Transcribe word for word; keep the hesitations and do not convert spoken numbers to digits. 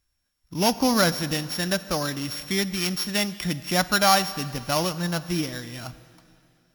Local residents and authorities feared the incident could jeopardize the development of the area.